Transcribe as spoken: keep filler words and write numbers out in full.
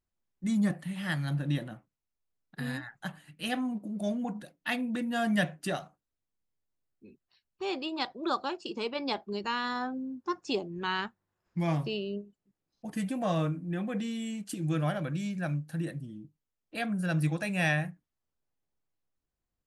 Đi Nhật hay Hàn làm thợ điện à? Ừ. À, à em cũng có một anh bên ờ, Nhật chị ạ. Thế thì đi Nhật cũng được ấy, chị thấy bên Nhật người ta phát triển mà. Vâng. Thì Ô, thế nhưng mà nếu mà đi, chị vừa nói là mà đi làm thợ điện thì em làm gì có tay nghề.